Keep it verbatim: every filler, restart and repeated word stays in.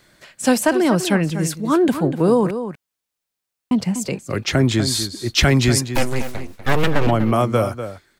So suddenly so I was thrown into this wonderful, wonderful world. world. Fantastic. So it changes, it changes everything. I remember my mother